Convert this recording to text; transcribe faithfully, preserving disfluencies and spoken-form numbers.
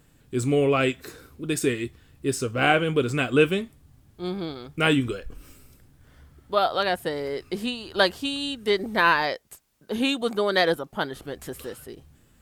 It's more like, what they say, it's surviving, but it's not living. Mm-hmm. Now you go ahead. Well, like I said, he like he did not. He was doing that as a punishment to Sissy.